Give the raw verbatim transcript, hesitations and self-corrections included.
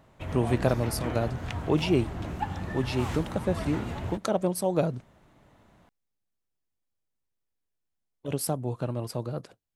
Pra eu ver caramelo salgado. Odiei. Odiei tanto café frio quanto caramelo salgado. Era o sabor caramelo salgado.